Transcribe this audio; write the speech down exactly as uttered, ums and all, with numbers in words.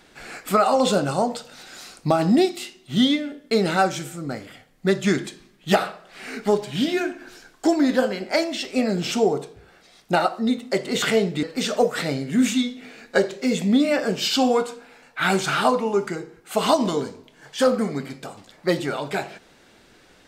Van alles aan de hand, maar niet hier in Huizenvermegen. Met Jut. Ja, want hier kom je dan ineens in een soort... Nou, niet, het is geen, het is ook geen ruzie. Het is meer een soort huishoudelijke verhandeling. Zo noem ik het dan. Weet je wel, kijk.